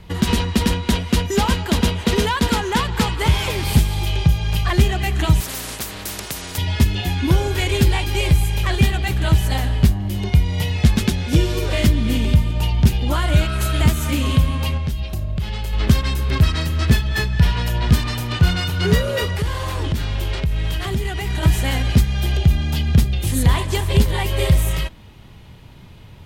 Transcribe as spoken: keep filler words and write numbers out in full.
Loco, loco, loco, dance a little bit closer. Move it in like this, a little bit closer. You and me, what ecstasy. Ooh, come a little bit closer. Slide your feet like this.